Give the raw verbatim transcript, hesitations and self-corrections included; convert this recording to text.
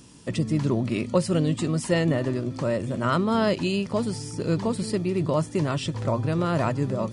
Četi drugi. Osvrnut ćemo se nedeljom koja je za nama i ko su, ko su sve bili gosti našeg programa Radio Beograd